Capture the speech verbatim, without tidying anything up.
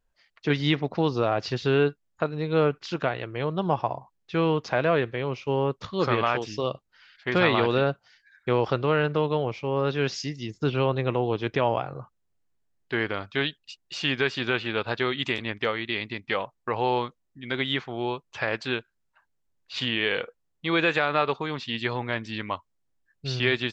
就衣服裤子啊，其实它的那个质感也没有那么好，就材料也没有说特别很垃圾，出色。非常对，垃圾。有的有很多人都跟我说，就是洗几次之后那个 logo 就掉完了。对的，就洗洗着洗着洗着，它就一点一点掉，一点一点掉。然后你那个衣服材质洗，因为在加拿大都会用洗衣机烘干机嘛，洗也嗯，就